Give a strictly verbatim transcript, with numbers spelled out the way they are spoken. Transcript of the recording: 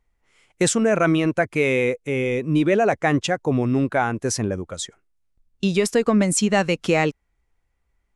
Es una herramienta que eh, nivela la cancha como nunca antes en la educación. Y yo estoy convencida de que al